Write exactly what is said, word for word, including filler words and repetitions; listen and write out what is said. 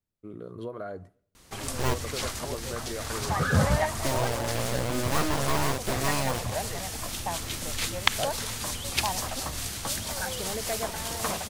النظام العادي انت تقدر تخلص بدري او حاجه زي كده.